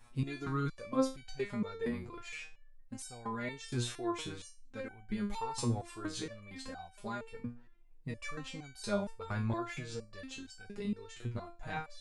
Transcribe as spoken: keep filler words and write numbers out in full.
He knew the route that must be taken by the English, and so arranged his forces that it would be impossible for his enemies to outflank him, entrenching himself behind marshes and ditches that the English could not pass.